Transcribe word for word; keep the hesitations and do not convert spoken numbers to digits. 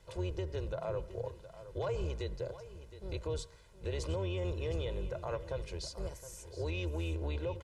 we did in the Arab world. Why he did that? Mm. Because there is no un union in the Arab countries. Yes. We, we, we look